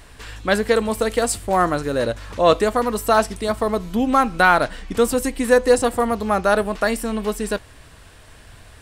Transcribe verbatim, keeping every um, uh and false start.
Mas eu quero mostrar aqui as formas, galera. Ó, tem a forma do Sasuke, tem a forma do Madara. Então se você quiser ter essa forma do Madara, eu vou estar ensinando vocês a